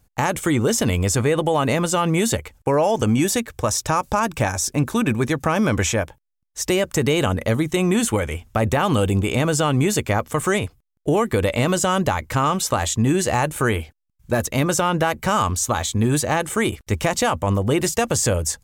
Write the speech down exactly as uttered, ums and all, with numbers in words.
Ad-free listening is available on Amazon Music for all the music plus top podcasts included with your Prime membership. Stay up to date on everything newsworthy by downloading the Amazon Music app for free or go to amazon.com slash news ad free. That's amazon.com slash news ad free to catch up on the latest episodes